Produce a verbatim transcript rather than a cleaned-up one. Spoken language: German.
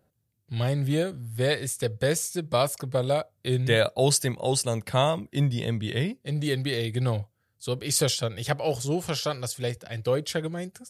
Meinen wir, wer ist der beste Basketballer in... Der aus dem Ausland kam, in die N B A? In die N B A, genau. So habe ich es verstanden. Ich habe auch so verstanden, dass vielleicht ein Deutscher gemeint ist.